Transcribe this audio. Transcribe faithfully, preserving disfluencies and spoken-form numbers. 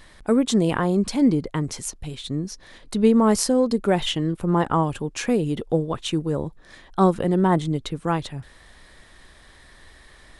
Originally I intended Anticipations to be my sole digression from my art or trade, or what you will, of an imaginative writer.